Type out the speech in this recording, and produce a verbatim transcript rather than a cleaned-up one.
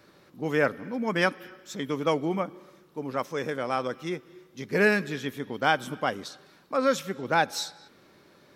governo. No momento, sem dúvida alguma, como já foi revelado aqui, de grandes dificuldades no país. Mas as dificuldades